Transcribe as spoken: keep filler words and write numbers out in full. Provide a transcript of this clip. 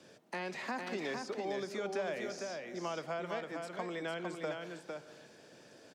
And happiness, and happiness all of your days. Of your days. You might have heard you of it. It's commonly, it. known, it's commonly known as the